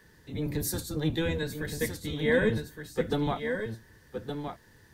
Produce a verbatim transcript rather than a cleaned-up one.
We've been consistently doing this for sixty years, but the, but the